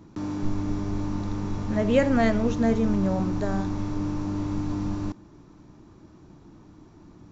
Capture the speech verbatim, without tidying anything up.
наверное нужно ремнем да